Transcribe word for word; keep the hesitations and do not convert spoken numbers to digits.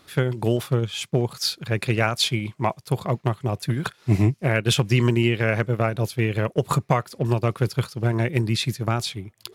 golfen, sport, recreatie, maar toch ook nog natuur. Mm-hmm. Uh, dus op die manier uh, hebben wij dat weer uh, opgepakt om dat ook weer terug te brengen in die situatie.